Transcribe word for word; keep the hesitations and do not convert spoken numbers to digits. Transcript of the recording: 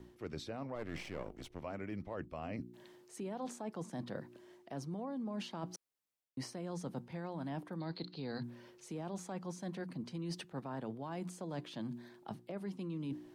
For the Sound Riders Show is provided in part by Seattle Cycle Center. As more and more shops do sales of apparel and aftermarket gear, Seattle Cycle Center continues to provide a wide selection of everything you need